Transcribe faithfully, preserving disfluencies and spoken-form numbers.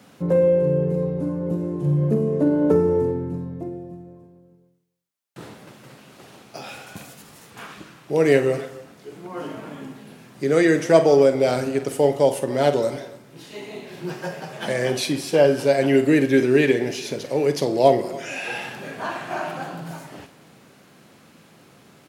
Morning, everyone. Good morning. You know you're in trouble when uh, you get the phone call from Madeline, and she says, uh, and you agree to do the reading, and she says, oh, it's a long one.